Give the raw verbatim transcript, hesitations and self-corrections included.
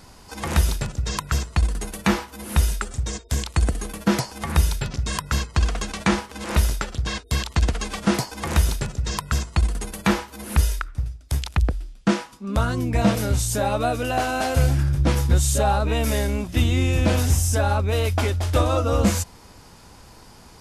Manga no sabe hablar, no sabe mentir, sabe que todos